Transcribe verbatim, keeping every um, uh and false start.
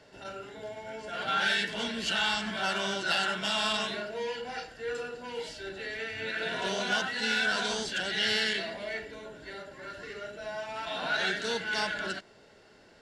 سعی پمشام کرو درمان تو भक्ति रदोक्षजे